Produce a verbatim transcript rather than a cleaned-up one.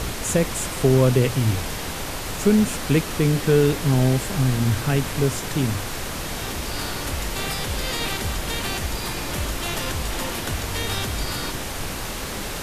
Sex vor der Ehe. Fünf Blickwinkel auf ein heikles Thema.